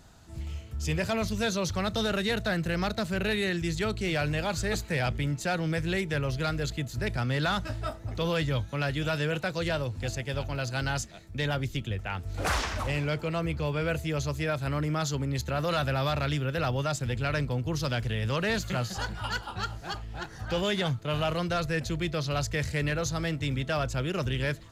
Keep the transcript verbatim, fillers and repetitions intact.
Sin dejar los sucesos, conato de reyerta entre Marta Ferrer y el discjockey al negarse este a pinchar un medley de los grandes hits de Camela. Todo ello con la ayuda de Berta Collado, que se quedó con las ganas de la bicicleta. En lo económico, Bebercio, sociedad anónima suministradora de la barra libre de la boda, se declara en concurso de acreedores tras... Todo ello tras las rondas de chupitos a las que generosamente invitaba Xavi Rodríguez